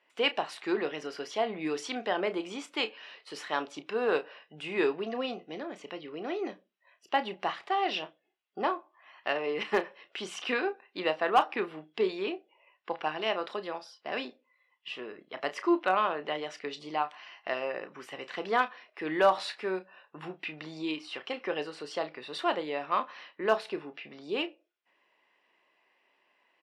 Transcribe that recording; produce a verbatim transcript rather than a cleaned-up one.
C'est parce que le réseau social lui aussi me permet d'exister. Ce serait un petit peu euh, du euh, win-win. Mais non, mais c'est pas du win-win. C'est pas du partage. Non. Euh, puisque il va falloir que vous payiez pour parler à votre audience. Bah oui. Je, il n'y a pas de scoop hein, derrière ce que je dis là. Euh, vous savez très bien que lorsque vous publiez sur quelque réseau social que ce soit d'ailleurs, hein, lorsque vous publiez,